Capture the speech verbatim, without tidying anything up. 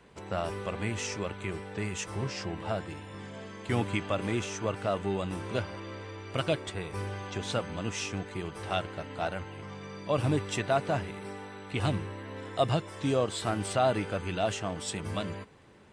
परमेश्वर के उपदेश को शोभा दे, क्योंकि परमेश्वर का वो अनुग्रह प्रकट है जो सब मनुष्यों के उद्धार का कारण है और हमें चिताता है कि हम अभक्ति और सांसारिक अभिलाषाओं से मन